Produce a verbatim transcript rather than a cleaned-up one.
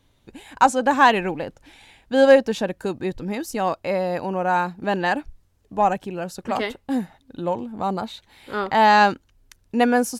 Alltså det här är roligt. Vi var ute och körde kubb utomhus, jag eh, och några vänner. Bara killar såklart. Okay. Lol, vad annars? Ja. Eh, nej men så